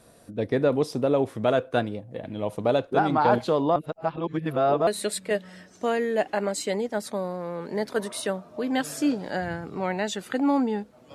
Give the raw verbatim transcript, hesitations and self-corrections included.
ده كده بص، ده لو في بلد تانية، يعني لو في بلد لا تانية ما نكلم. عادش والله فتح له بقى بقى. Sur ce que Paul a mentionné dans son introduction. Oui, merci, euh, Morna, je ferai de mon mieux.